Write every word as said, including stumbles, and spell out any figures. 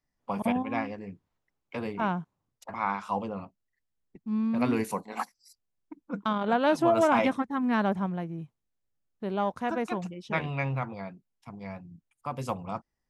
ปล่อยอ๋แฟนไม่ได้ก็อเลยก็เลยค่ะจะพาเขาไปตลอดอืแล้วก็ลุยฝมนกัน อ่าแล้วแล้ว มช่วงเวลาที่อเตอร์ไซค์เขาทำงานเราทำอะไรดีหรือเราแค่ก็ก็ไปส่งเฉนั่งยนั่งทำงานทำงานก็ไปส่งแล้ว